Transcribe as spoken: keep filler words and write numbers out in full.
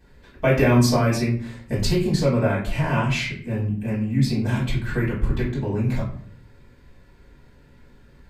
By downsizing and taking some of that cash and, and using that to create a predictable income.